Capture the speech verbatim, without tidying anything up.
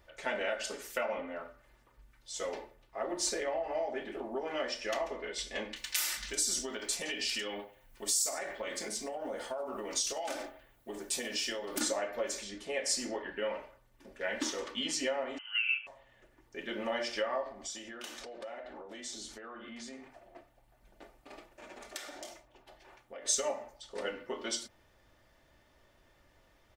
kind of actually fell in there. So I would say all in all, they did a really nice job with this. And this is with a tinted shield with side plates, and it's normally harder to install with a tinted shield or the side plates because you can't see what you're doing. Okay, so easy on, easy off. They did a nice job. You can see here, you pull back, it releases very easy. Like so. Let's go ahead and put this